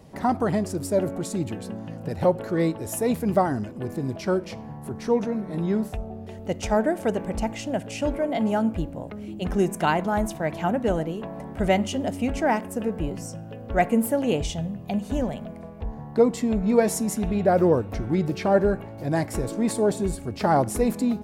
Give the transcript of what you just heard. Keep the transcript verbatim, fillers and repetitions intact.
comprehensive set of procedures that help create a safe environment within the church for children and youth. The Charter for the Protection of Children and Young People includes guidelines for accountability, prevention of future acts of abuse, reconciliation, and healing. Go to U S C C B dot org to read the Charter and access resources for child safety